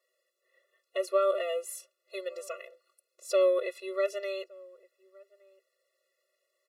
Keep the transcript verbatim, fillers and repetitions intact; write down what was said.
as well as human design. So if you resonate